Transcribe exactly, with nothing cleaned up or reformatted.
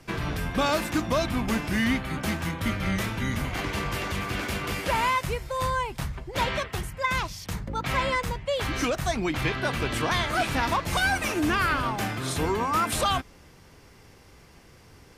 Master Bugger with me. Grab your board, make a big splash. We'll play on the beach. Good thing we picked up the trash. Let's have a party now. Surf's up.